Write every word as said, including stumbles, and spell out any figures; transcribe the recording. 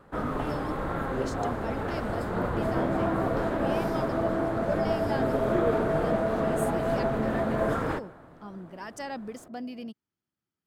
ಎಷ್ಟು ಕಡಿಮೆ ಬಂದ್ಬಿಟ್ಟಿದೆ ಅಂದರೆ ಏನು ಮಾಡೋದು ಗೊತ್ತೇ ಇಲ್ಲ ಅದು. ನನ್ನ ಪಿ ಸಿ ರಿಯಾಕ್ಟರ ಅವನ ಗ್ರಾಚಾರ ಬಿಡಿಸ್ ಬಂದಿದ್ದೀನಿ.